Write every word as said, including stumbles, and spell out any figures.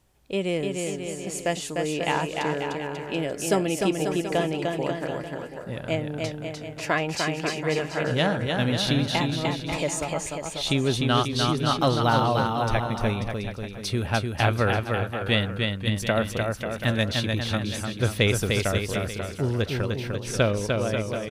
It is, it is especially, especially after, after, you know, so many so people keep gunning for her, her yeah. and, and, and, and trying to get rid of her. Yeah, yeah. I mean, she she, she, piss off. she was not she's not, not allowed, allowed technically, technically to have to ever, ever been been in Starfleet, and then she becomes the face of Starfleet, literally. So.